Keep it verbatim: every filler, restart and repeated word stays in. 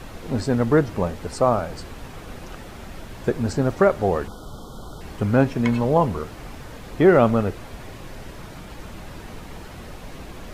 thickness in a bridge blank, the size, thickness in a fretboard, dimensioning the lumber. Here I'm going to